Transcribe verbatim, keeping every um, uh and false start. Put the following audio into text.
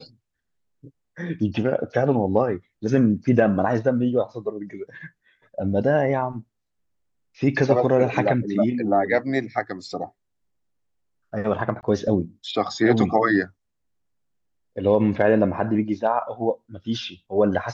الجماع فعلا والله لازم في دم، انا عايز دم يجي ويحصل ضربه جزاء. اما ده يا عم في كذا بصراحة كرة اللي, للحكم اللي, تقيل اللي و... عجبني الحكم الصراحة، ايوه الحكم كويس قوي شخصيته قوي. قوية. اللي هو من فعلا لما حد بيجي يزعق هو مفيش، هو اللي